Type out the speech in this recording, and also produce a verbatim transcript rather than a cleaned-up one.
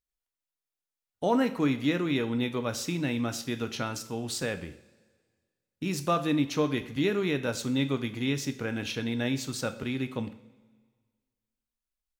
Onaj koji vjeruje u njegova sina ima svjedočanstvo u sebi. Izbavljeni čovjek vjeruje da su njegovi grijesi prenešeni na Isusa prilikom